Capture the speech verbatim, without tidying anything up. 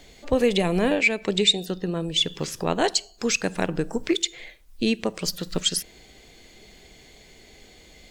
Powiedziane, że po dziesięć złotych ma mi się poskładać, puszkę farby kupić i po prostu to wszystko